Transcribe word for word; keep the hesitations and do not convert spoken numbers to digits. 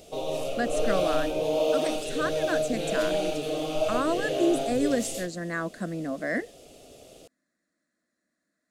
Let's scroll on. Okay, talking about TikTok. All of these A-listers are now coming over.